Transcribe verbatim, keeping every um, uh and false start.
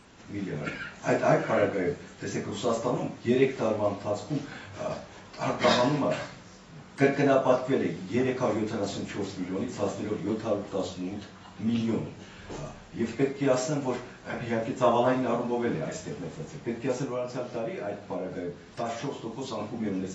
միլիոն։ Այդ այդ պարագայում, տեսեք Ռուսաստանում երեք տարվա ընթացքում արտահանումը կրկնապատկվել է երեք հարյուր յոթանասունչորս միլիոնից հասնելով յոթ հարյուր տասնութ միլիոն։ Եվ պետք է ասեմ, որ իհարկե ծավալային առումով էլ է այստեղ մեծացել։ Պետք է ասել, որ անցյալ տարի այդ պարագայում տասնչորս տոկոս անկում է ունեցել